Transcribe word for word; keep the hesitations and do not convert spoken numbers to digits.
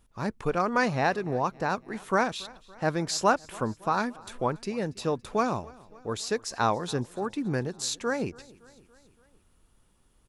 I put on my hat and walked out refreshed, having slept from five twenty until twelve, or six hours and forty minutes straight.